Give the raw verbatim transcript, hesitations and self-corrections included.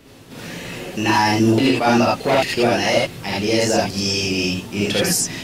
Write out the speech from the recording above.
na ni kwamba kwa tukiwa naye aliweza kuji interest